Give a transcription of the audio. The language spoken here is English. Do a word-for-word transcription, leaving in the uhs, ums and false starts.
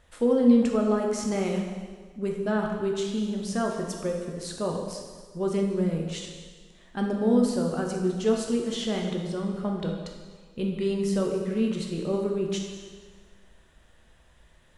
fallen into a like snare with that which he himself had spread for the Scots, was enraged, and the more so as he was justly ashamed of his own conduct in being so egregiously overreached